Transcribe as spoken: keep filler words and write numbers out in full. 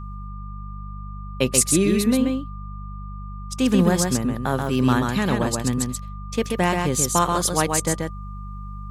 Excuse me? Stephen Westman of the Montana Westmans tipped back his spotless white stud